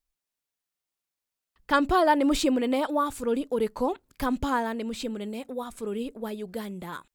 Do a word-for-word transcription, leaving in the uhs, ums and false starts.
Kampala nĩ mũciĩ mũnene wa bũrũri ũrĩkũ? Kampala nĩ mũciĩ mũnene wa bũrũri wa Uganda.